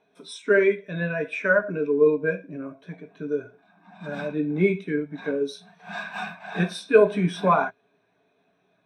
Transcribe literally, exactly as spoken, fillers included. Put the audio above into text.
straight, and then I sharpened it a little bit, you know, took it to the, uh, I didn't need to because it's still too slack.